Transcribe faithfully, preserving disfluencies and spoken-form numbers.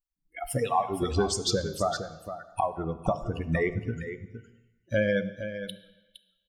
ja, veel ouder dan zestig zijn vaak, vaak ouder dan tachtig en negentig. negentig. En, en